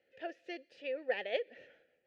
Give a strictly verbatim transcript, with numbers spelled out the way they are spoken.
posted to Reddit